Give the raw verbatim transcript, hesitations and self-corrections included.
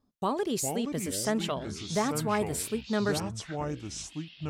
Quality sleep Quality is essential. Is essential. That's why the Sleep Number. That's why the Sleep Number